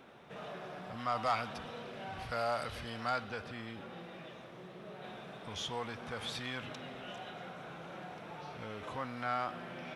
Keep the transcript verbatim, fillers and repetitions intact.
أما بعد، ففي مادة أصول التفسير كنا